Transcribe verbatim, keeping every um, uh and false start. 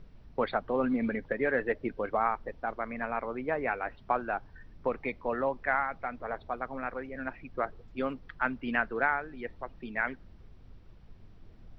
pues a todo el miembro inferior, es decir, pues va a afectar también a la rodilla y a la espalda, porque coloca tanto a la espalda como a la rodilla en una situación antinatural, y esto al final